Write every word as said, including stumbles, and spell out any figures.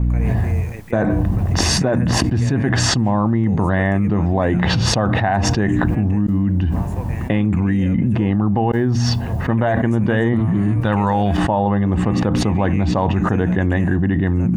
that that specific smarmy brand of like sarcastic, rude, angry gamer boys from back in the day mm-hmm. that were all following in the footsteps of like Nostalgia Critic and Angry Video Game